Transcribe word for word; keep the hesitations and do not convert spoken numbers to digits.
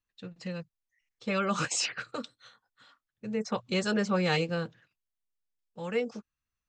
좀 제가 게을러 가지고. 근데 저 예전에 저희 아이가 머랭국